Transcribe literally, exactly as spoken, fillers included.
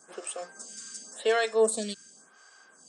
Hope so. So here I go sending